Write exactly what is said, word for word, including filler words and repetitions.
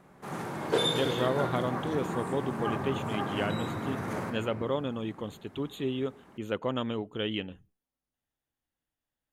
Держава гарантує свободу політичної діяльності, не забороненої Конституцією і законами України.